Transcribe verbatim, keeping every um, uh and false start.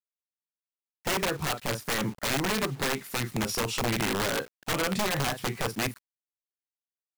Hey there, podcast fam. Are you ready to break free from the social media rut? Hold on to your hats because we've